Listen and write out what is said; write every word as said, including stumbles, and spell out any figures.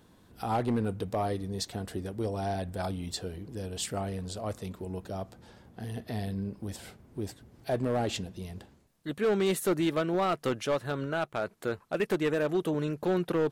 argument of debate in this country that we'll add value to, that Australians, I think, will look up and, and with with admiration at the end. Il primo ministro di Vanuatu, Jotham Napat, ha detto di aver avuto un incontro